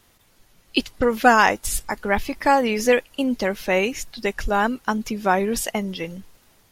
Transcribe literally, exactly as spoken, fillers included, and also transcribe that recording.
It provides a graphical user interface to the Clam antivirus engine.